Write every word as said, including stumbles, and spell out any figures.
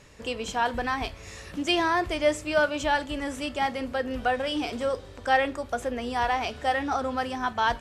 कि विशाल बना है। जी हाँ, तेजस्वी और विशाल की नज़दीकियाँ दिन पर दिन बढ़ रही हैं, जो करण को पसंद नहीं आ रहा है। करण और उमर यहाँ बात